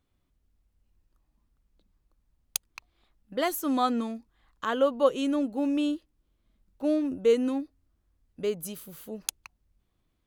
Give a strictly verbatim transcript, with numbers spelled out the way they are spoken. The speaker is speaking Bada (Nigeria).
Blessing monu alobo inu gumi kun benu bedi fufu.